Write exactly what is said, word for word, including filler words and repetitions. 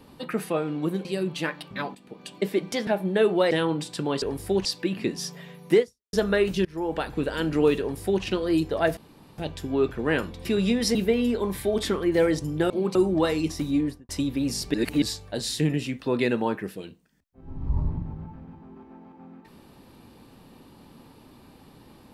microphone with an audio jack output. If it did have no way sound to my unfortunate speakers, this is a major drawback with Android, unfortunately, that I've had to work around. If you're using T V, unfortunately there is no way to use the T V's speakers as soon as you plug in a microphone.